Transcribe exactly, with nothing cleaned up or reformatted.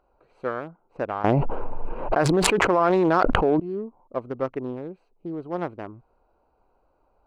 "Sir," said I, "has Mister Trelawney not told you of the buccaneers? He was one of them."